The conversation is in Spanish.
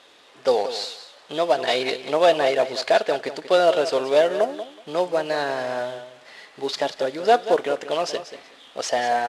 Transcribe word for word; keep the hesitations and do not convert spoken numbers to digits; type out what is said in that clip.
Dos, no van a ir, no van a ir a buscarte, aunque tú puedas resolverlo, no van a buscar tu ayuda porque no te conocen. O sea,